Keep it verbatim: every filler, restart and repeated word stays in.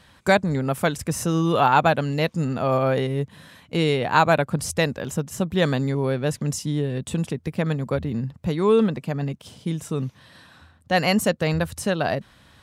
gør den jo, når folk skal sidde og arbejde om natten og øh, øh, arbejder konstant. Altså, så bliver man jo, hvad skal man sige, tyndsligt. Det kan man jo godt i en periode, men det kan man ikke hele tiden. Der er en ansat derinde, der fortæller, at